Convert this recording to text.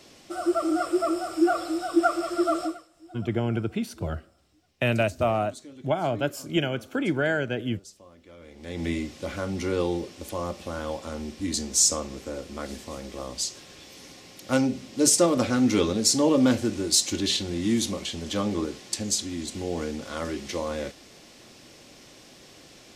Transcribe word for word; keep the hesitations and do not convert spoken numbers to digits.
to go into the Peace Corps. And I thought, wow, that's, you know, it's pretty rare that you've... Going, namely the hand drill, the fire plough, and using the sun with a magnifying glass. And let's start with the hand drill, and it's not a method that's traditionally used much in the jungle. It tends to be used more in arid, drier